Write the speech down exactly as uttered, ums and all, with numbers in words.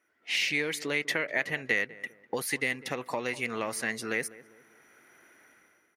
Shears later attended Occidental College in Los Angeles.